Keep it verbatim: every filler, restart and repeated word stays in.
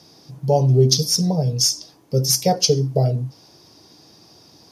Bond reaches the mines, but is captured by